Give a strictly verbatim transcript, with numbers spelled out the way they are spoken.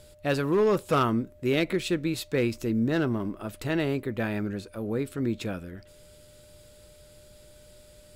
As a rule of thumb, the anchors should be spaced a minimum of ten anchor diameters away from each other,